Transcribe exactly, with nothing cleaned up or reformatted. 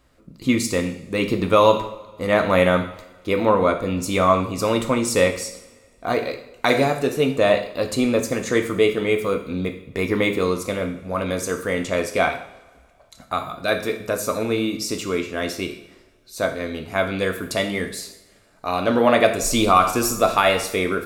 Houston. They could develop in Atlanta, get more weapons. Young, he's only twenty-six. I I have to think that a team that's going to trade for Baker Mayfield, Baker Mayfield is going to want him as their franchise guy. Uh, that that's the only situation I see. So I mean, have him there for ten years. Uh, number one, I got the Seahawks. This is the highest favorite